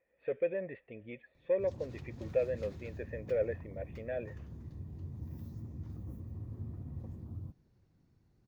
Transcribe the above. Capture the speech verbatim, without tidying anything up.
Se pueden distinguir solo con dificultad en los dientes centrales y marginales.